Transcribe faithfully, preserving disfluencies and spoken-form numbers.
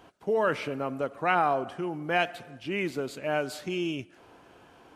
portion of the crowd who met Jesus as he